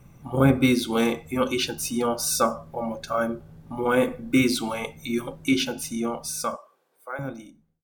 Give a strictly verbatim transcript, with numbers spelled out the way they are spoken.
Mwen bezwen yon échantillon cent. One more time. Mwen bezwen yon échantillon cent. Finally,